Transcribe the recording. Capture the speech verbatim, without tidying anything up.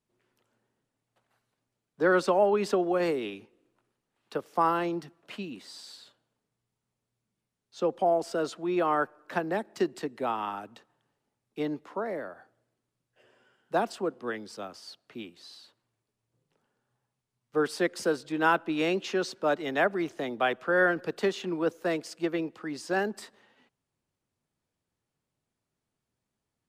There is always a way to find peace. So Paul says we are connected to God in prayer. That's what brings us peace. Verse six says, do not be anxious, but in everything, by prayer and petition with thanksgiving, present